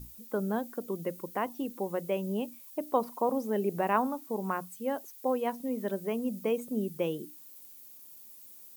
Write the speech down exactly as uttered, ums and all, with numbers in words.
тъна като депутати и поведение е по-скоро за либерална формация с по-ясно изразени десни идеи.